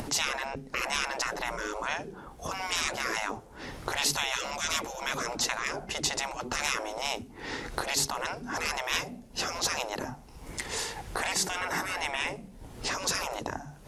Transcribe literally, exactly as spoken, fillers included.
지혜는 아니하는 자들의 마음을 혼미하게 하여 그리스도의 영광의 복음의 광채가 비치지 못하게 함이니 그리스도는 하나님의 형상이니라. 그리스도는 하나님의 형상입니다.